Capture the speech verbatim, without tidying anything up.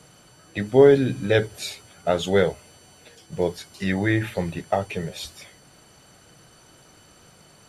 The boy leapt as well, but away from the alchemist.